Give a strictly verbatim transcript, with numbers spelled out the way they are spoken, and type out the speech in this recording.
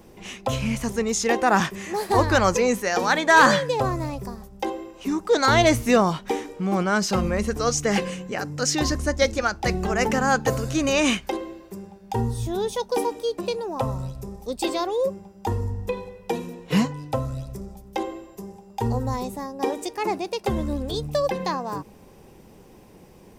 警察に知れたら僕の人生終わりだ。いいではないか。よくないですよ。もう何社面接落ちてやっと就職先が決まってこれからって時に。就職先ってのはうちじゃろ？え？お前さんがうちから出てくるの見とったわ。